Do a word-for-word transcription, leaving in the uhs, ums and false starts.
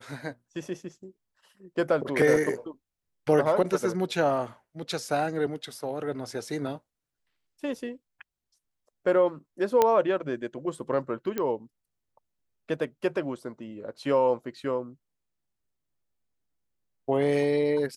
Sí, sí, sí, sí. ¿Qué tal tú? O sea, tú, Porque, tú- porque Ajá, cuentas es cuéntame. mucha, mucha sangre, muchos órganos y así, ¿no? Sí, sí. Pero eso va a variar de, de tu gusto. Por ejemplo, el tuyo, ¿qué te, qué te gusta en ti? ¿Acción, ficción? Pues